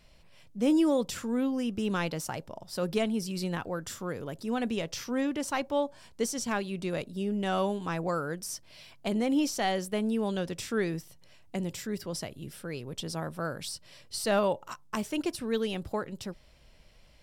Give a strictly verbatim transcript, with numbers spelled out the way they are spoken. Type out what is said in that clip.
Then you will truly be my disciple. So again, he's using that word true. Like, you want to be a true disciple? This is how you do it. You know my words. And then he says, then you will know the truth, and the truth will set you free, which is our verse. So I think it's really important to